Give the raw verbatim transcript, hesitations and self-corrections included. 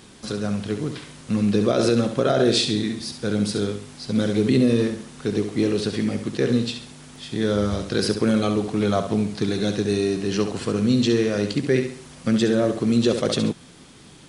De anul trecut. Un om de bază în apărare și sperăm să, să meargă bine. Cred că cu el o să fim mai puternici și uh, trebuie să punem la lucrurile la punct legate de, de jocul fără minge a echipei. În general, cu mingea facem lucruri.